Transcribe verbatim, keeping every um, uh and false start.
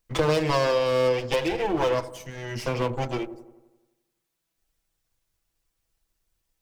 Quand même euh, y aller ou alors tu changes un peu de...